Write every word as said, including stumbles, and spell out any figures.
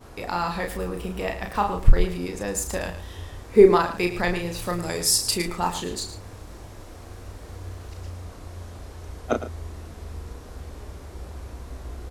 Uh, hopefully we can get a couple of previews as to who might be premiers from those two clashes. Uh.